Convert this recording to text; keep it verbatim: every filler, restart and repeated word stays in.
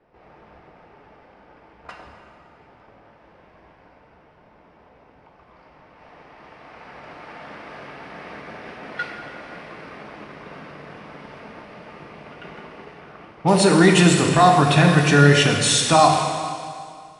Once it reaches the proper temperature, it should stop.